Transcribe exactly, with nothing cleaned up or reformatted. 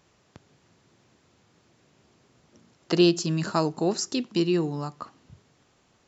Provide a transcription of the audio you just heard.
третий михалковский переулок